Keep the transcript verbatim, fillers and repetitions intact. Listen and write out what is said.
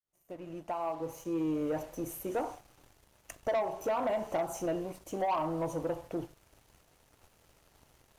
sterilità così artistica, però ultimamente, anzi nell'ultimo anno soprattutto,